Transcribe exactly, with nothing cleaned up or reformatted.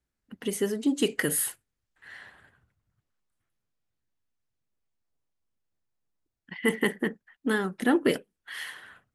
Eu preciso de dicas. Não, tranquilo.